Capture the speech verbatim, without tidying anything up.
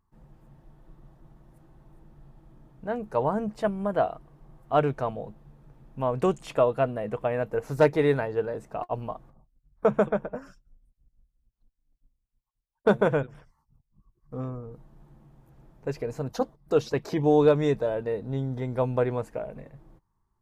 なんかワンチャンまだあるかも。まあどっちかわかんないとかになったらふざけれないじゃないですか、あんま。うん。確かにそのちょっとした希望が見えたらね、人間頑張りますからね。